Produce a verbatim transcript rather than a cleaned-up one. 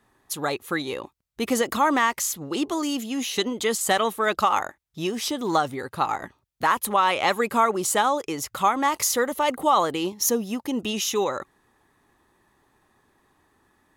it's right for you. Because at CarMax, we believe you shouldn't just settle for a car. You should love your car. That's why every car we sell is CarMax certified quality, so you can be sure.